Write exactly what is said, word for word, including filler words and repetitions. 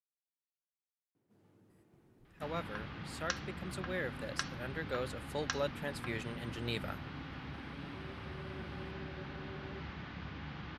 However, Sark becomes aware of this and undergoes a full blood transfusion in Geneva.